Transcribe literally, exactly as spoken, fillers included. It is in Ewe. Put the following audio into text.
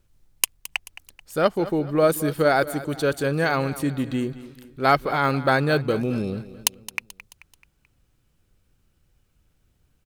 Seƒoƒoblɔ si ƒe atikutsetse nye aŋutiɖiɖi la ƒe aŋgba nye gbemumu.